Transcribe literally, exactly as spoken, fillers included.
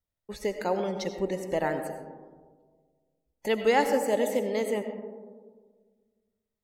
spuse ca un început de speranță. Trebuia să se resemneze